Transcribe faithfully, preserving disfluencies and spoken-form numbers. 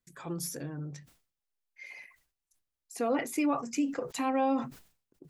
concerned. So let's see what the Teacup Tarot